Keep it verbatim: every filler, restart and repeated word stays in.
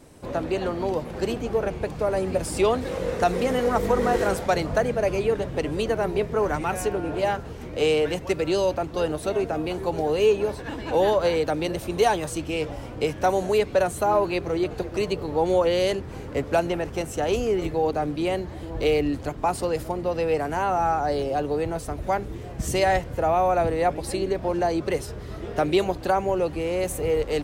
También los nudos críticos respecto a la inversión, también en una forma de transparentar y para que ellos les permita también programarse lo que queda eh, de este periodo, tanto de nosotros y también como de ellos, o eh, también de fin de año. Así que eh, estamos muy esperanzados que proyectos críticos como el, el plan de emergencia hídrico o también el traspaso de fondos de veranada eh, al gobierno de San Juan sea destrabado a la brevedad posible por la I P R E S. También mostramos lo que es el, el